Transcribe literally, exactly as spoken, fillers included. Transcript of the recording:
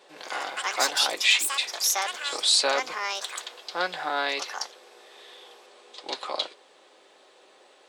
uh, unhide sheet. So sub unhide. We'll call it